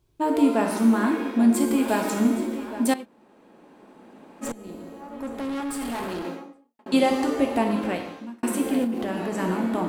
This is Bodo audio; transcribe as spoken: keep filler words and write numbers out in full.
दैबाज्रुमा मोनसे दैबाज्रुम जाय कोट्टायाम जिल्लानि इरात्तुपेट्टानिफ्राय माखासे किल'मिटार गोजानाव दं।